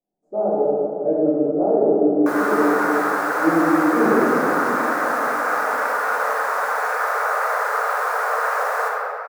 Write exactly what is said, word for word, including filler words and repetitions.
Messiah, and the Messiah will return when he returns.